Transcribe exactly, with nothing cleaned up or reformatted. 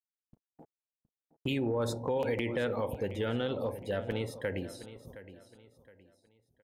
He was co-editor of the "Journal of Japanese Studies".